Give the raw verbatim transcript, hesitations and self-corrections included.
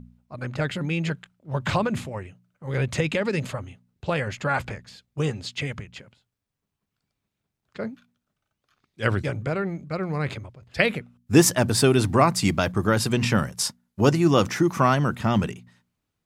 Unnamed texter means you're, we're coming for you. We're going to take everything from you. Players, draft picks, wins, championships. Okay? Everything. Again, better, better than what I came up with. Take it. This episode is brought to you by Progressive Insurance. Whether you love true crime or comedy,